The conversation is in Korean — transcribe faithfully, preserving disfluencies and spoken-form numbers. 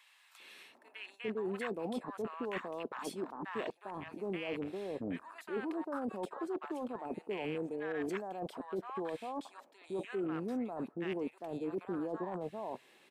근데 이게 너무 작게 키워서 닭이 맛이 없다 이런 이야기인데 외국에서는 더 크게 키워서 맛있게 먹는데 우리나라는 작게 키워서 기업들 이윤만 불리고 있다 이렇게 이야기를 하면서